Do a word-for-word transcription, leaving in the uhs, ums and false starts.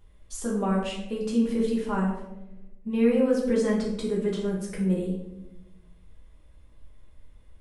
of March eighteen fifty-five, Mary was presented to the Vigilance Committee.